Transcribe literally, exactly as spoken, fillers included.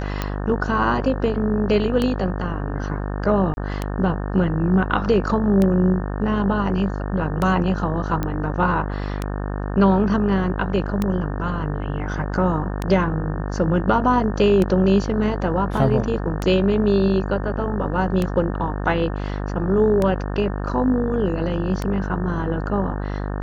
ลูกค้าที่เป็น Delivery ต่างๆค่ะก็แบบเหมือนมาอัปเดตข้อมูลหน้าบ้านให้หลังบ้านให้เขาอะค่ะเหมือนแบบว่าน้องทำงานอัปเดตข้อมูลหลังบ้านอะไรเงี้ยค่ะก็อย่างสมมติว่าบ้านเจอยู่ตรงนี้ใช่ไหมแต่ว่าบ้านเลขที่ของเจไม่มีก็จะต้องแบบว่ามีคนออกไปสำรวจเก็บข้อมูลหรืออะไรอย่างนี้ใช่ไหมคะมาแล้วก็